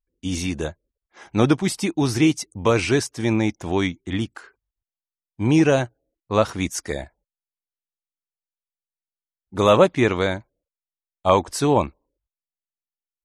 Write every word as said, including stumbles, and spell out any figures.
Изида, но допусти узреть божественный твой лик. Мира Лохвицкая. Глава первая. Аукцион.